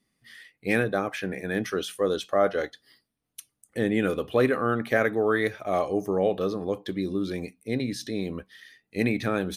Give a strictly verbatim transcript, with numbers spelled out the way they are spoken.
and adoption and interest for this project. And, you know, the play to earn category uh, overall doesn't look to be losing any steam anytime